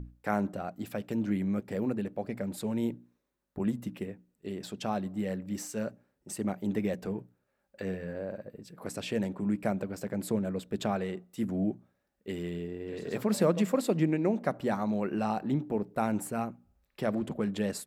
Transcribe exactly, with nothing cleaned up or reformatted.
canta If I Can Dream, che è una delle poche canzoni politiche e sociali di Elvis, insieme a In the Ghetto. Eh, questa scena in cui lui canta questa canzone allo speciale tivù, e, e forse oggi, forse oggi noi non capiamo la, l'importanza che ha avuto quel gesto